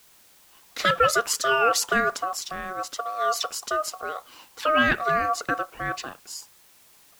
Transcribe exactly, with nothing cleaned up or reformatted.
Kemper's exterior skeleton style was to be used extensively throughout Young's other projects.